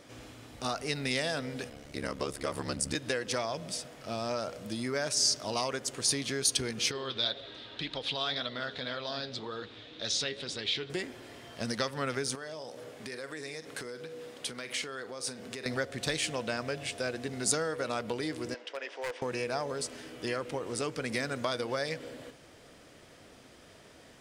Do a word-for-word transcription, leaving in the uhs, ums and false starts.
Uh, in the end, you know, both governments did their jobs. Uh, the U S allowed its procedures to ensure that people flying on American Airlines were as safe as they should be. And the government of Israel did everything it could to make sure it wasn't getting reputational damage that it didn't deserve. And I believe within twenty-four or forty-eight hours, the airport was open again. And by the way,